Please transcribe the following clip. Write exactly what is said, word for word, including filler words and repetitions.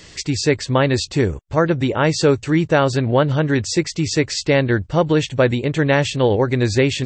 sixty-six dash two, part of the I S O three thousand one hundred sixty-six standard published by the International Organization